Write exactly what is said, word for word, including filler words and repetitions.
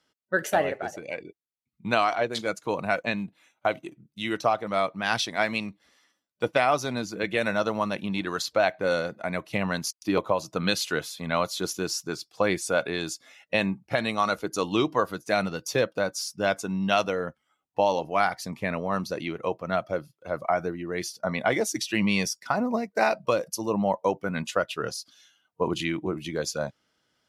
we're excited like about this. it. No, I think that's cool. And have, and have, you were talking about mashing. I mean, the thousand is again another one that you need to respect. Uh, I know Cameron Steele calls it the mistress. You know, it's just this this place that is, and depending on if it's a loop or if it's down to the tip, that's that's another ball of wax and can of worms that you would open up. Have have either of you raced? I mean, I guess Extreme E is kind of like that, but it's a little more open and treacherous. What would you What would you guys say?